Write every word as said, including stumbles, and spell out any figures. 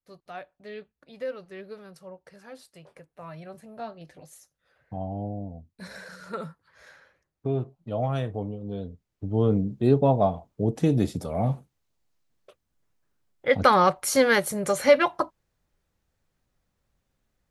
또 날, 늙, 이대로 늙으면 저렇게 살 수도 있겠다. 이런 생각이 들었어. 어, 그 영화에 보면은 그분 일과가 어떻게 되시더라? 아, 일단 아침에 진짜 새벽